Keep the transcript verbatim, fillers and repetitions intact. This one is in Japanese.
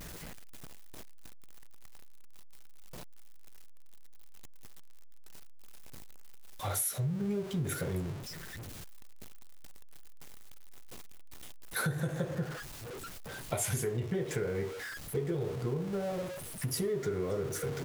あ、そんなに大きいんですかね。あ、そうですね、にメートルはね。え、でも、どんな、いちメートルはあるんですかね、